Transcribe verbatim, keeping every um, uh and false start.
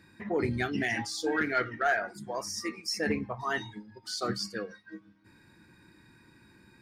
Skateboarding young man soaring over rails while city setting behind him looks so still.